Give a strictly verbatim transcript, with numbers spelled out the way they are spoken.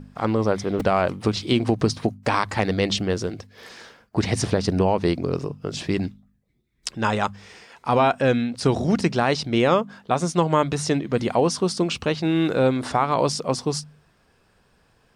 anderes, als wenn du da wirklich irgendwo bist, wo gar keine Menschen mehr sind. Gut, hättest du vielleicht in Norwegen oder so, in Schweden. Naja, aber ähm, zur Route gleich mehr. Lass uns noch mal ein bisschen über die Ausrüstung sprechen. Ähm, Fahrerausrüstung